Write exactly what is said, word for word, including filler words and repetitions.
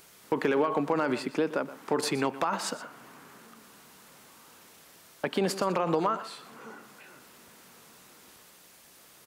porque le voy a comprar una bicicleta por si no pasa. ¿A quién está honrando más?